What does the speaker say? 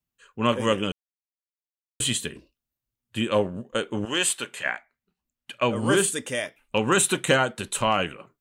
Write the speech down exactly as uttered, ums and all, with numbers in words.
We're not recognizing pussy state. The uh, Aristocat. Aristocat. Aristocat the tiger.